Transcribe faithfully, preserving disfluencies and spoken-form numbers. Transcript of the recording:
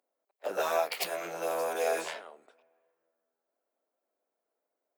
Locked and loaded.